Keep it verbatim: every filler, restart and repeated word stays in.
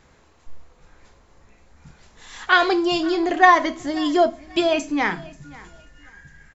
а мне не нравится ее песня